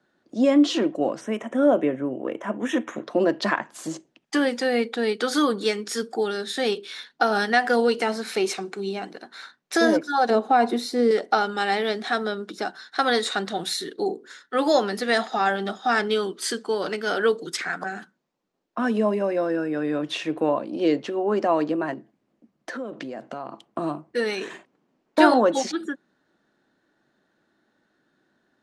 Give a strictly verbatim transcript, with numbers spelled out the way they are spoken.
腌制过，所以它特别入味，它不是普通的炸鸡。对对对，都是有腌制过的，所以呃，那个味道是非常不一样的。这个的话，就是呃，马来人他们比较他们的传统食物。如果我们这边华人的话，你有吃过那个肉骨茶吗？啊，有有有有有有吃过，也这个味道也蛮特别的，嗯。对，就我不知。